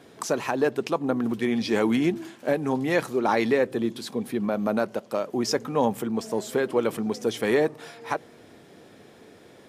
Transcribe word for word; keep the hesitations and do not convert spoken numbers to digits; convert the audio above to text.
أقصى الحالات طلبنا من المديرين الجهويين أنهم يأخذوا العائلات اللي تسكن في مناطق ويسكنوهم في المستوصفات ولا في المستشفيات حتى